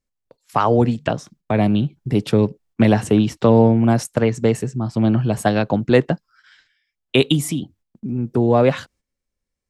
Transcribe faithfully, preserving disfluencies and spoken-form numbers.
favoritas para mí. De hecho, me las he visto unas tres veces más o menos la saga completa. E- y sí, mm, tú habías